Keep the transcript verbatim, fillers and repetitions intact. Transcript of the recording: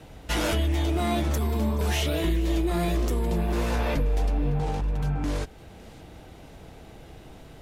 谁你来读，谁你来读。